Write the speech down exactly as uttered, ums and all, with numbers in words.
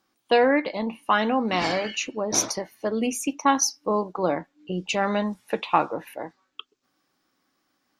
Third and final marriage was to Felicitas Vogler, a German photographer.